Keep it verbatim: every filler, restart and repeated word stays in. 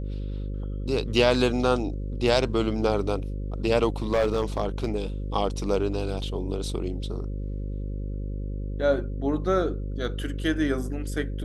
Di- diğerlerinden, diğer bölümlerden, diğer okullardan farkı ne? Artıları neler? Onları sorayım sana. Ya burada ya Türkiye'de yazılım sektörü